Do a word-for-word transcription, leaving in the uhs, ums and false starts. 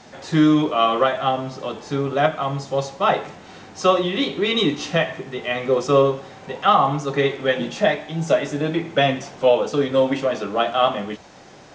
two uh, right arms or two left arms for spike. So you need, really need to check the angle. So the arms, okay, when you check inside, it's a little bit bent forward, so you know which one is the right arm and which